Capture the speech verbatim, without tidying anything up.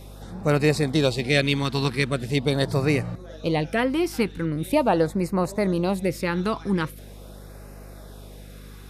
pues no tiene sentido, así que animo a todos que participen en estos días. El alcalde se pronunciaba en los mismos términos, deseando una